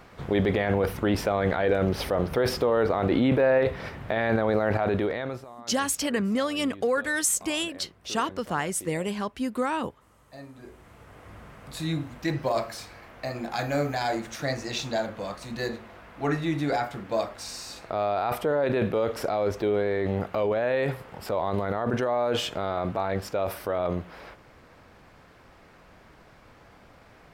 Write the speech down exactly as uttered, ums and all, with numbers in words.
We began with reselling items from thrift stores onto eBay, and then we learned how to do Amazon. Just hit a million orders stage? Shopify's there to help you grow. And so you did Bucks, and I know now you've transitioned out of Bucks. You did, what did you do after Bucks? Uh, after I did Books, I was doing O A, so online arbitrage, um, buying stuff from